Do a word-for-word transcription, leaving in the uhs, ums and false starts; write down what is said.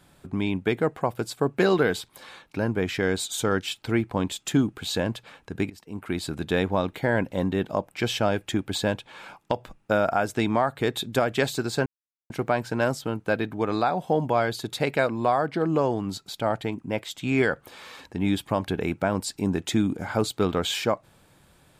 would mean bigger profits for builders. Glenveagh shares surged three point two percent, the biggest increase of the day, while Cairn ended up just shy of two percent, up uh, as the market digested the Central Bank's announcement that it would allow home buyers to take out larger loans starting next year. The news prompted a bounce in the two house builders' shop